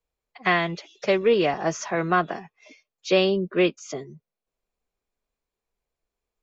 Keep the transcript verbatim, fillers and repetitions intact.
and career as her mother, Jane Grierson.